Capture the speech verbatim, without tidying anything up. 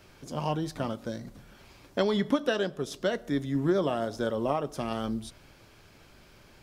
all these kind of things. And when you put that in perspective, you realize that a lot of times